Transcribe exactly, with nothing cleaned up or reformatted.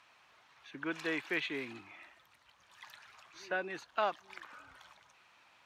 It's a good day fishing. Sun is up.